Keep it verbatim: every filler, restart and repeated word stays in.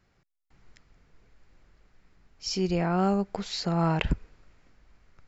сериал гусар